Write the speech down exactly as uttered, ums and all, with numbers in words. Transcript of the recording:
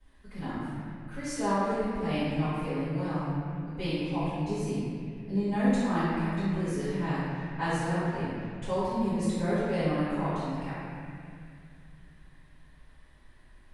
Look enough. Chris loudly complained of not feeling well, of being hot and dizzy, and in no time Captain Blizzard had, as loudly, told him he was to go to bed on a cot in the cabin.